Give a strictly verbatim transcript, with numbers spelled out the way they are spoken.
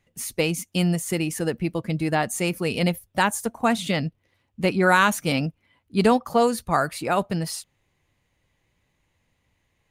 space in the city so that people can do that safely. And if that's the question that you're asking, you don't close parks, you open the